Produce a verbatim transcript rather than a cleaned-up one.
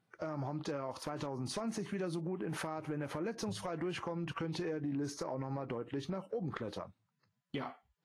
Ähm, kommt er auch zwanzig zwanzig wieder so gut in Fahrt. Wenn er verletzungsfrei durchkommt, könnte er die Liste auch nochmal deutlich nach oben klettern. Ja,